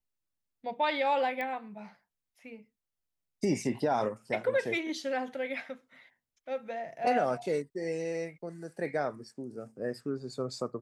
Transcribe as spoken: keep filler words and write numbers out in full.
Ma poi ho la gamba. Sì. Sì, sì, chiaro, E chiaro, come cioè. finisce l'altra gamba? Vabbè, Eh no, eh, cioè, te- con tre gambe, scusa. Eh, scusa se sono stato